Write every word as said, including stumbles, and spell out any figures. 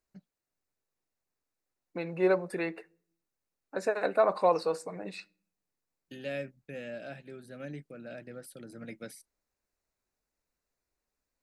من جيل ابو تريكه. سألتها لك خالص اصلا. ماشي. لعب اهلي وزمالك ولا اهلي بس ولا زمالك بس؟